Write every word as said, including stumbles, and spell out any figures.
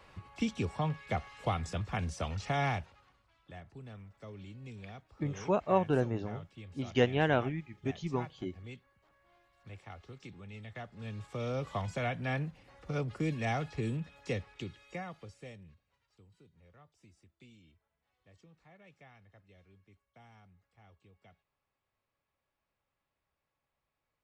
Une fois hors de la maison, il gagna la rue du Petit Banquier.